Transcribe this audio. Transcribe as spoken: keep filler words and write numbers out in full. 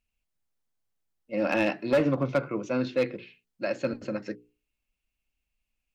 يعني أنا لازم أكون فاكره بس أنا مش فاكر. لا استنى استنى أفتكر.